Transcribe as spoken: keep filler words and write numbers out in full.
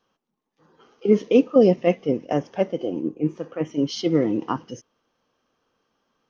It is equally effective as pethidine in suppressing shivering after sleep.